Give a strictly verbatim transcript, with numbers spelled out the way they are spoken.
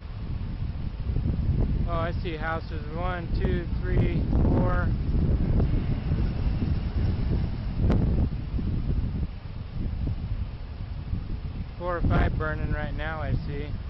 Oh, I see houses. One, two, three, four. Four or five burning right now, I see.